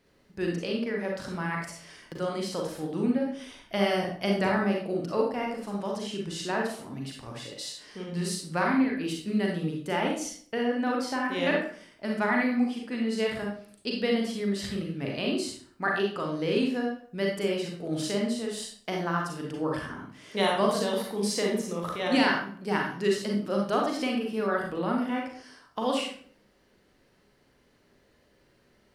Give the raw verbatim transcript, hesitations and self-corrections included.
punt één keer hebt gemaakt, dan is dat voldoende. Uh, en daarmee komt ook kijken van wat is je besluitvormingsproces. Mm-hmm. Dus wanneer is unanimiteit uh, noodzakelijk? Yeah. En wanneer moet je kunnen zeggen, ik ben het hier misschien niet mee eens, maar ik kan leven met deze consensus en laten we doorgaan. Ja, want zelfs consent nog. Ja, ja, ja dus en, want dat is denk ik heel erg belangrijk. Als je